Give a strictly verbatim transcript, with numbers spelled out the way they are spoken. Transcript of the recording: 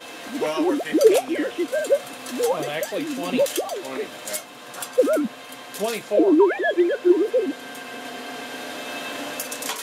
Well, we're fifteen years. Well, actually twenty. twenty, yeah. twenty-four.